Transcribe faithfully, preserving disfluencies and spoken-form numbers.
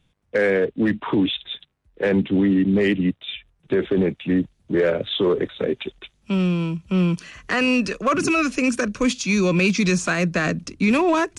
uh, we pushed and we made it. Definitely, we are so excited. Mm, mm. And what were some of the things that pushed you or made you decide that, you know what,